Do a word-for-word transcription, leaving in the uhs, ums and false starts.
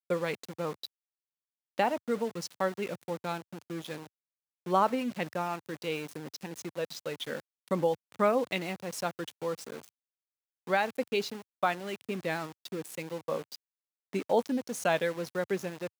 the right to vote. That approval was hardly a foregone conclusion. Lobbying had gone on for days in the Tennessee legislature from both pro- and anti-suffrage forces. Ratification finally came down to a single vote. The ultimate decider was Representative